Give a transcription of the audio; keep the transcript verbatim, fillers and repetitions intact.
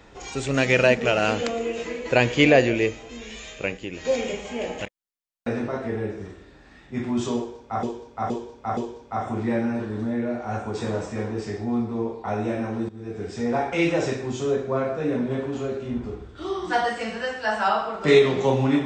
Esto es una guerra declarada. Tranquila, Julie. Tranquila. Para quererte. Y puso a, a, a, a Juliana de primera, a José Sebastián de segundo, a Diana Wilson de tercera. Ella se puso de cuarta y a mí me puso de quinto. O sea, te sientes desplazado por todo. Pero como un